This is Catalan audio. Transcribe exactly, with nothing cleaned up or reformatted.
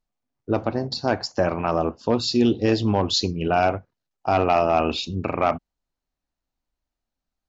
L'aparença externa del fòssil és molt similar a la dels raptòlids.